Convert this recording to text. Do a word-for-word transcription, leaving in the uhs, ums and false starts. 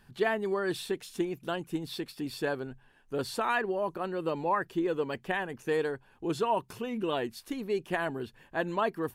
January sixteenth, nineteen sixty-seven, the sidewalk under the marquee of the Mechanic Theater was all Klieg lights, T V cameras, and microphones.